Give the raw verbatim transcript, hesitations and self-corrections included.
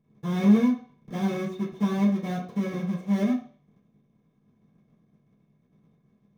"Aye," Darius replied without turning his head.